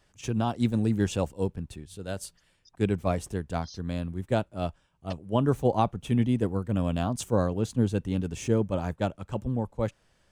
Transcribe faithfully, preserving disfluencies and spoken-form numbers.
should not even leave yourself open to. So that's good advice there, Doctor Mann. We've got a, a wonderful opportunity that we're going to announce for our listeners at the end of the show, but I've got a couple more questions.